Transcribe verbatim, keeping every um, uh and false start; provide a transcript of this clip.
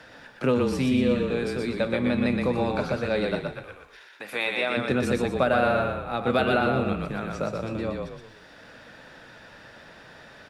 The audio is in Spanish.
producido y todo eso, y también venden como cajas de galletas. Definitivamente no se compara a preparar uno, ¿no? O sea, son yo.